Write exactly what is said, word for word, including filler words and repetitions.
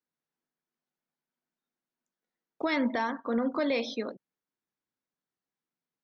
Cuenta con un colegio